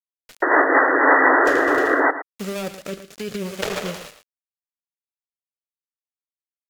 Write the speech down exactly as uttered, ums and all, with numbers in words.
Влад, а четыре вроде.